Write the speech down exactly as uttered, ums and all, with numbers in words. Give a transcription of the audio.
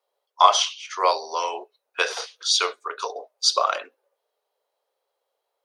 australopithecircal spine.